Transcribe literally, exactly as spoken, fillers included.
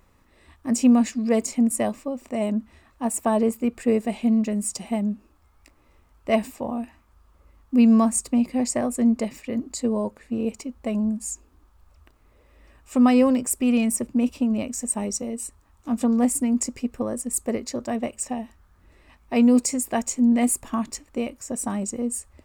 and he must rid himself of them as far as they prove a hindrance to him. Therefore, we must make ourselves indifferent to all created things. From my own experience of making the exercises, and from listening to people as a spiritual director, I noticed that in this part of the exercises,